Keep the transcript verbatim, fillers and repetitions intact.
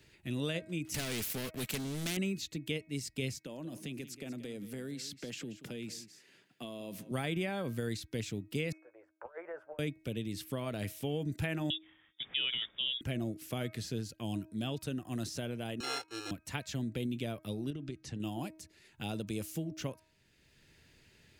And let me tell you, if we can manage to get this guest on, I think it's going to be a very special piece of radio, a very special guest. It is Breeders' Week, but it is Friday Form Panel. Panel focuses on Melton on a Saturday night. Might touch on Bendigo a little bit tonight. Uh, there'll be a full trot.